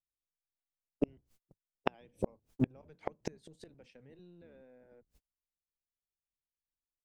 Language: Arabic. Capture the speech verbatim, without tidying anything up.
إمم، عارف آه، اللي هو بتحط صوص البشاميل